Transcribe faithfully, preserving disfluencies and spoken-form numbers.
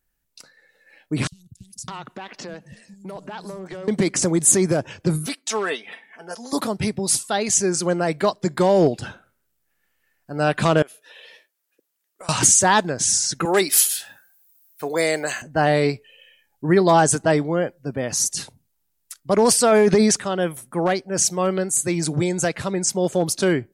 We hark back to not that long ago Olympics, and we'd see the, the victory and the look on people's faces when they got the gold, and the kind of oh, sadness, grief for when they realized that they weren't the best. But also these kind of greatness moments, these wins, they come in small forms too.